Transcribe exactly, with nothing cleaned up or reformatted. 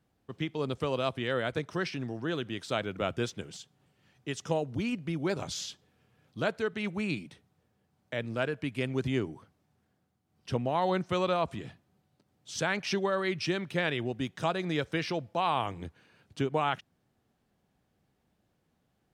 for people in the Philadelphia area. I think Christian will really be excited about this news. It's called Weed Be With Us. Let there be weed, and let it begin with you. Tomorrow in Philadelphia, Sanctuary Jim Kenny will be cutting the official bong to... Well,